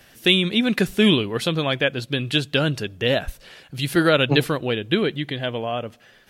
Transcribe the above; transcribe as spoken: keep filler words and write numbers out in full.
theme, even Cthulhu or something like that that's been just done to death. If you figure out a different way to do it, you can have a lot of